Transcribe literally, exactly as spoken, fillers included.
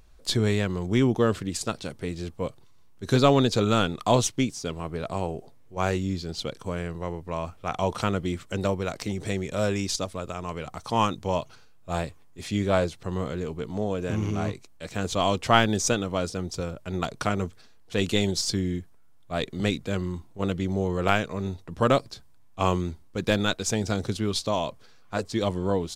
two a.m. and we were going through these Snapchat pages, but because I wanted to learn, I'll speak to them. I'll be like, oh, why are you using Sweatcoin, blah, blah, blah. Like, I'll kind of be, and they'll be like, can you pay me early, stuff like that. And I'll be like, I can't, but like, if you guys promote a little bit more, then mm-hmm. like, I can. So I'll try and incentivize them to, and like kind of play games to like make them want to be more reliant on the product. Um, but then at the same time, because we were start up, I had to do other roles.